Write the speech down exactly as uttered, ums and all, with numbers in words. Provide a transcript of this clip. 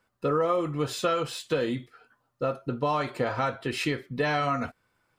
The road was so steep that the biker had to shift down.